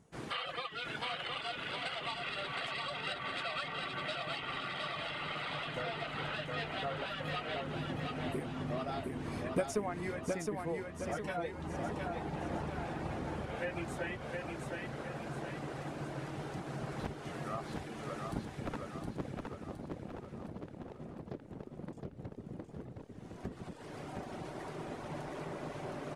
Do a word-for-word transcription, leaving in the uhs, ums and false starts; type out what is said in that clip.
That's the one you had That's seen the before. One you had seen okay. okay. Fairly safe, fairly safe, fairly safe.